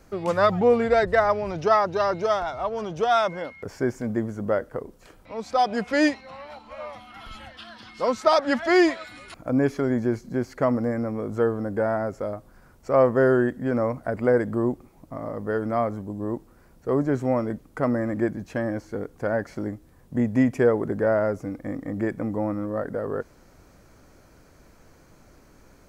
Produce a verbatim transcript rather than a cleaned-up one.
When I bully that guy, I want to drive, drive, drive. I want to drive him. Assistant defensive back coach. Don't stop your feet. Don't stop your feet. Initially, just, just coming in and observing the guys, uh, saw a very, you know, athletic group, a uh, very knowledgeable group. So we just wanted to come in and get the chance to, to actually be detailed with the guys and, and, and get them going in the right direction.